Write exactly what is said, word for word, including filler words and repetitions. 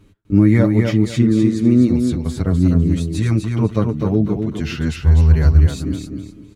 Но я Но очень я сильно изменился по сравнению с тем, кто так долго путешествовал рядом с ним.